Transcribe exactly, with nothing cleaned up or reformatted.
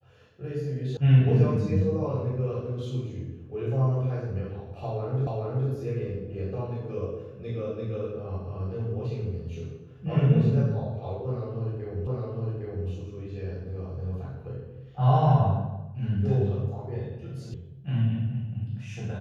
类似于是我只要接嗯嗯嗯收到了那个那个数据，我就放到那 Python 里面跑，跑完了就跑完了就直接连连到那个那个那个呃呃那个模型里面去了。然后那模型在嗯嗯嗯，跑跑的过程当中，它就给我们过程当中它就给我们输出一些那个那个反馈，哦，嗯，对就对对，很方便，就直。嗯嗯嗯嗯，是的。